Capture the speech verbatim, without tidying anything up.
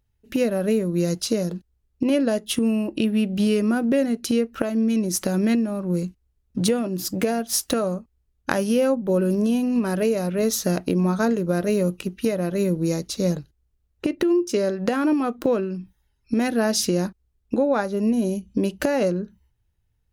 pyera aryo wiye acel ni lacung i wi bye ma bene tye Prime Minister me Norway Jon Gahr Store aye obolo nying Maria Ressa i mwaka alip aryo ki pyera aryo wiye acel. Ki tungcel dano mapol me Russia guwacho ni Mikhail